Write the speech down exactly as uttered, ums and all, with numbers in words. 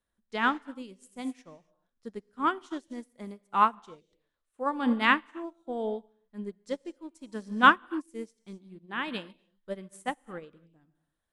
down to the essential, to the consciousness and its object, form a natural whole, and the difficulty does not consist in uniting, but in separating them.